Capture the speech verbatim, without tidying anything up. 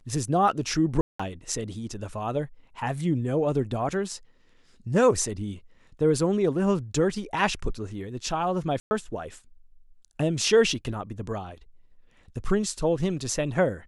"This is not the true bride," said he to the father. "Have you no other daughters?" "No," said he. "There is only a little dirty Ashputtel here, the child of my first wife. I am sure she cannot be the bride." The prince told him to send her.